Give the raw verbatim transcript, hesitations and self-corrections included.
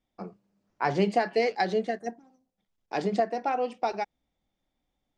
A gente até, a gente até, a gente até parou de pagar